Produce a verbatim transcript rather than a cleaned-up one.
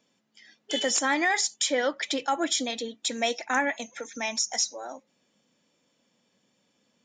The designers took the opportunity to make other improvements as well.